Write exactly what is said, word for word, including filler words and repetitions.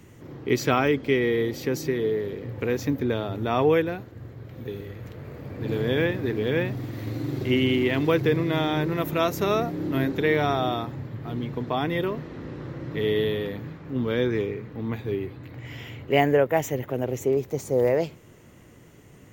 Es ahí que se hace presente la, la abuela de, del bebé, del bebé, y envuelta en una, en una frazada nos entrega a mi compañero eh, un bebé de un mes de vida. Leandro Cáceres, cuando recibiste ese bebé,